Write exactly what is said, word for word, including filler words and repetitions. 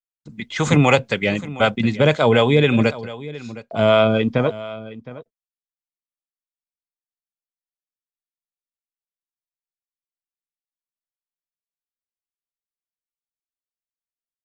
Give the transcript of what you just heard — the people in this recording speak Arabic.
بتشوف المرتب، يعني بيبقى بالنسبه لك اولويه للمرتب. آه انت ب...